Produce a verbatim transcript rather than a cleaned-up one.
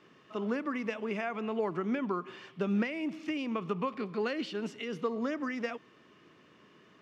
the liberty that we have in the Lord. Remember, the main theme of the book of Galatians is the liberty that